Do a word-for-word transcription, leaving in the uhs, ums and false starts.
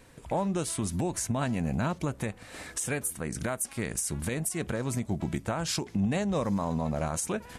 Onda su zbog smanjene naplate sredstva iz gradske subvencije prevozniku gubitašu nenormalno narasle,